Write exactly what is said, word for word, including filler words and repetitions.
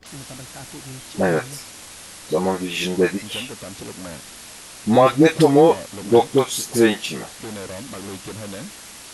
Evet. Zaman Vision dedik. Magneto mu? Doktor Strange mi?